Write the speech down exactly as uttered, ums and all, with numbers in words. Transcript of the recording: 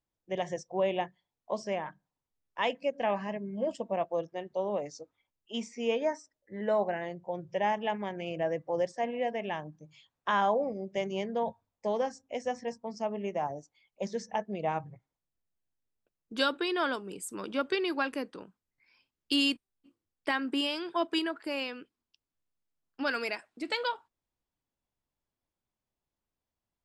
de las escuelas. O sea, hay que trabajar mucho para poder tener todo eso. Y si ellas logran encontrar la manera de poder salir adelante, aún teniendo todas esas responsabilidades, eso es admirable. Yo opino lo mismo, yo opino igual que tú. Y también opino que, bueno, mira, yo tengo